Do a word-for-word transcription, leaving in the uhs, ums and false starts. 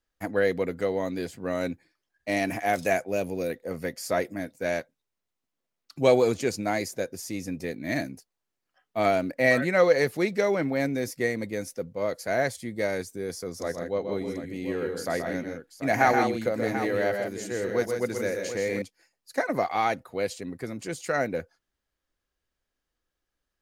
were able to go on this run and have that level of, of excitement that, well, it was just nice that the season didn't end. Um, and, right. you know, if we go and win this game against the Bucks, I asked you guys this. I was like, like what, what will you be your excitement? excitement? You know, how, how will you come in here after the show? What, what, what does that change? It's kind of an odd question because I'm just trying to